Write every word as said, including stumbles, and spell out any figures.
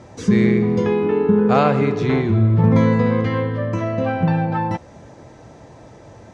se arredio.